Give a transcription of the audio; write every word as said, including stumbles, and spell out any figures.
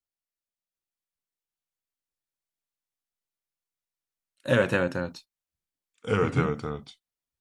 Evet, evet, evet. Hı Evet, hı. evet, evet.